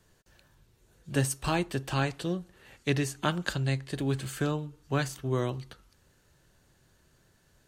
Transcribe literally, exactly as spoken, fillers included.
Despite the title, it is unconnected with the film "Westworld".